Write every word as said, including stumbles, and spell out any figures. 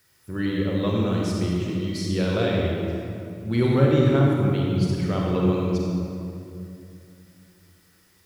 three alumni speech at U C L A. We already have the means to travel amongst